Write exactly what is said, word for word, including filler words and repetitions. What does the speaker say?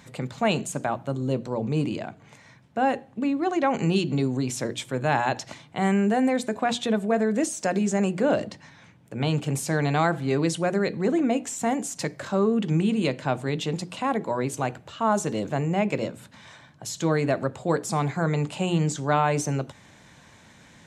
complaints about the liberal media. But we really don't need new research for that, and then there's the question of whether this study's any good. The main concern in our view is whether it really makes sense to code media coverage into categories like positive and negative. A story that reports on Herman Cain's rise in the